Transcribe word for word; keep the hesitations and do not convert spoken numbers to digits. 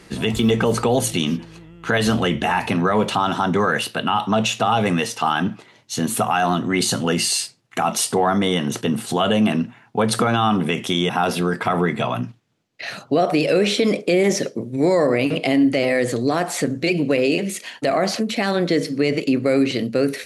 Vicky Nichols Goldstein, presently back in Roatan, Honduras, but not much diving this time since the island recently got stormy and it's been flooding. And what's going on, Vicky? How's the recovery going? Well, the ocean is roaring and there's lots of big waves. There are some challenges with erosion, both